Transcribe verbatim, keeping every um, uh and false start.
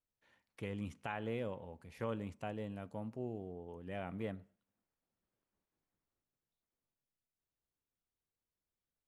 que él instale o, o que yo le instale en la compu le hagan bien.